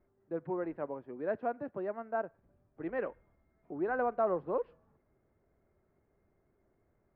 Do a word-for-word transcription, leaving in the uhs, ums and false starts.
del pulverizar, porque si lo hubiera hecho antes podía mandar, primero, hubiera levantado los dos